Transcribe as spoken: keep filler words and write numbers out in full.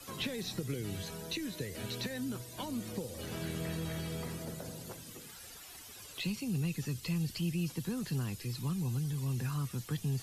Chase the Blues, Tuesday at ten on four. Chasing the makers of Thames T V's The Bill tonight is one woman who, on behalf of Britain's